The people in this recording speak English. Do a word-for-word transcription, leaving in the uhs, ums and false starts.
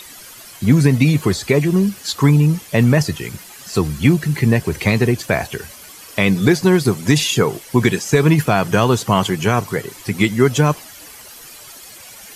Use Indeed for scheduling, screening, and messaging so you can connect with candidates faster. And listeners of this show will get a seventy-five dollars sponsored job credit to get your job